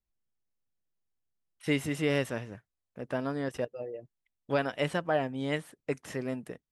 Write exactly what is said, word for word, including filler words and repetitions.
Sí, sí, sí, es esa, es esa. Está en la universidad todavía. Bueno, esa para mí es excelente.